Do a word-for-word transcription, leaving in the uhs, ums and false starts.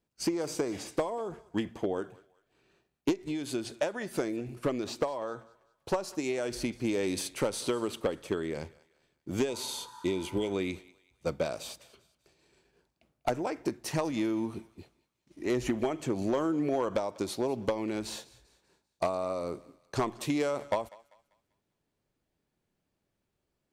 C S A STAR report, it uses everything from the STAR plus the A I C P A's trust service criteria. This is really the best. I'd like to tell you, if you want to learn more about this little bonus, uh, CompTIA offers